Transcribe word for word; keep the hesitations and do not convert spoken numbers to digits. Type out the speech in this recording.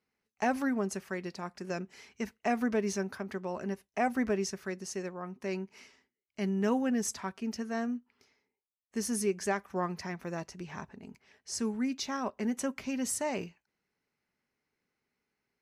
everyone's afraid to talk to them, if everybody's uncomfortable, and if everybody's afraid to say the wrong thing, and no one is talking to them, this is the exact wrong time for that to be happening. So reach out, and it's okay to say,